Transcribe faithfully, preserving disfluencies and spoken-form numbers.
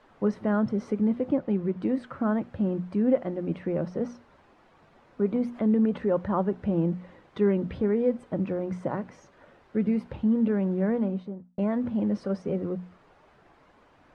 was found to significantly reduce chronic pain due to endometriosis, reduce endometrial pelvic pain during periods and during sex, reduce pain during urination, and pain associated with